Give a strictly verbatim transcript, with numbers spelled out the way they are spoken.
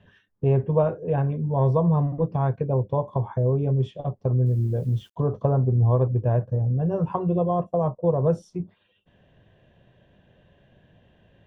هي بتبقى يعني معظمها متعة كده وطاقة وحيوية، مش أكتر من ال... مش كرة قدم بالمهارات بتاعتها يعني. ما أنا الحمد لله بعرف ألعب كورة بس.